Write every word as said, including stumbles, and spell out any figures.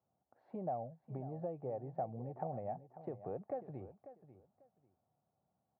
फिनाव बेनि जायगायारि जामुंनि थावनाया जोबोद गाज्रि।